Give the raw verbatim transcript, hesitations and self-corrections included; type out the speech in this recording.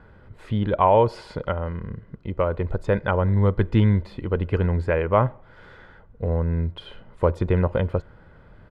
viel aus, ähm, über den Patienten aber nur bedingt über die Gerinnung selber. Und wollt ihr dem noch irgendwas